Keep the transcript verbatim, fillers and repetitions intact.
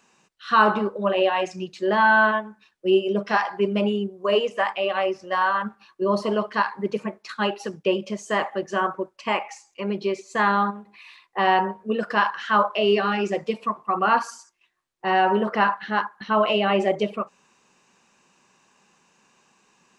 how do all A Is need to learn? We look at the many ways that A Is learn. We also look at the different types of data set, for example, text, images, sound. Um, we look at how A Is are different from us. Uh, we look at how, how A Is are different